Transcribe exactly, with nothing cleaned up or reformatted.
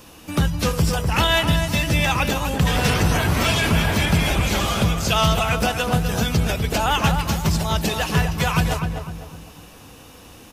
ترصد عين الدنيا علومه شارع بدر تهمنا بقاعك اسمات الحق على